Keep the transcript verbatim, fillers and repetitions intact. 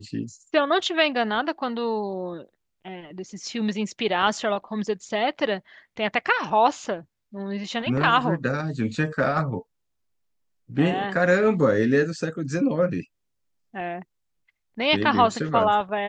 Se eu não estiver enganada, quando é, desses filmes inspirados, Sherlock Holmes, etcétera, tem até carroça. Não existia nem Não é carro. verdade, não tinha carro. Bem, É, caramba, ele é do século dezenove. é. Nem a Bem, bem carroça que observado. falava